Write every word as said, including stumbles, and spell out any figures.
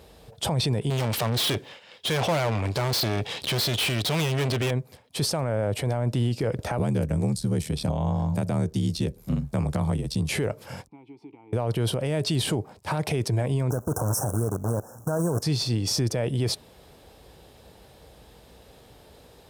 创新的应用方式。所以后来我们当时就是去中研院这边去上了全台湾第一个台湾的人工智慧学校，哦、那当了第一届，嗯，那我们刚好也进去了。那就是了解到，就是说 A I 技术它可以怎么样应用在不同产业里面。那因为我自己是在 E S